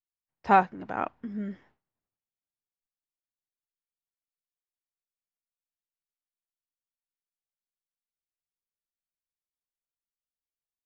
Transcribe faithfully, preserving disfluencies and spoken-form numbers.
talking about. Mm-hmm.